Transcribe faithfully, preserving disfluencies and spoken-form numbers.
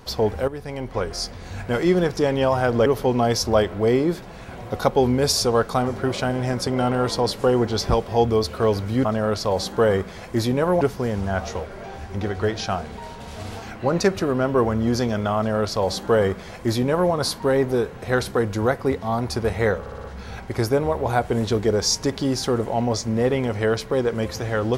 hold everything in place. Now, even if Danielle had like a beautiful, nice light wave, a couple of mists of our climate-proof shine-enhancing non-aerosol spray would just help hold those curls beautifully. Non-aerosol spray is you never want beautifully and natural and give it great shine. One tip to remember when using a non-aerosol spray is you never want to spray the hairspray directly onto the hair, because then what will happen is you'll get a sticky sort of almost netting of hairspray that makes the hair look